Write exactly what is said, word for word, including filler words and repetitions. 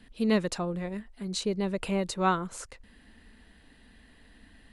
He never told her, and she had never cared to ask.